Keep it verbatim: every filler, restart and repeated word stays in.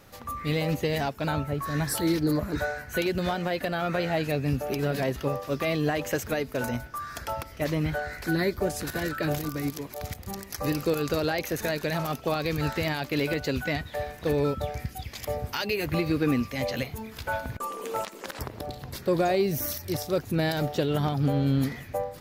मिले इनसे। आपका नाम भाई क्या ना? सैयद नुमान। सैयद नुमान भाई का नाम है भाई। हाई कर दें एक बार गाइस को और कहें लाइक सब्सक्राइब कर दें। क्या देने? लाइक और सब्सक्राइब कर दें भाई को। बिल्कुल, तो लाइक सब्सक्राइब करें। हम आपको आगे मिलते हैं, आके लेकर चलते हैं, तो आगे के अगली व्यू पे मिलते हैं। चले तो गाइस इस वक्त मैं अब चल रहा हूँ